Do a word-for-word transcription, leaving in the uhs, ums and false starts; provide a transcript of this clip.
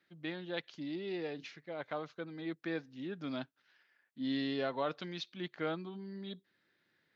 bem onde é que ir, a gente fica, acaba ficando meio perdido, né? E agora tu me explicando, me